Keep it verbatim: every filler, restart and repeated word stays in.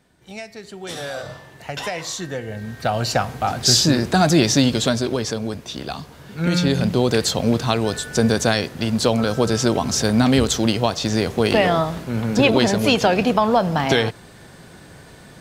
应该这是为了还在世的人着想吧？就是，是当然这也是一个算是卫生问题啦。因为其实很多的宠物，它如果真的在临终了或者是往生，那没有处理的话，其实也会有。对啊，你也不可能自己找一个地方乱埋。对。